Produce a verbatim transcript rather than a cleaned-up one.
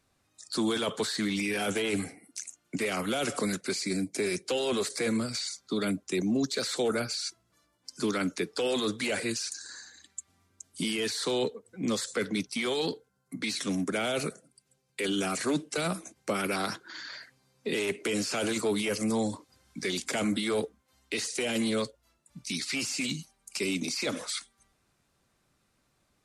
tuve la posibilidad de, de hablar con el presidente de todos los temas durante muchas horas, durante todos los viajes, y eso nos permitió vislumbrar la ruta para eh, pensar el gobierno del cambio este año difícil que iniciamos.